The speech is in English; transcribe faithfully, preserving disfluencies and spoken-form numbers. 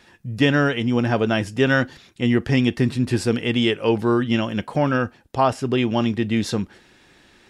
dinner and you want to have a nice dinner and you're paying attention to some idiot over, you know, in a corner, possibly wanting to do some